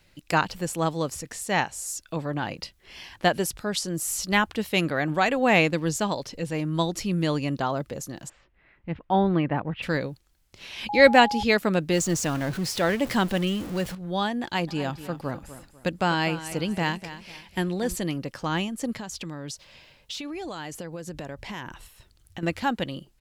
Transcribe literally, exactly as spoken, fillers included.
got to this level of success overnight, that this person snapped a finger and right away the result is a multi-million dollar business. If only that were true. You're about to hear from a business owner who started a company with one idea for growth. But by sitting back and listening to clients and customers, she realized there was a better path. And the company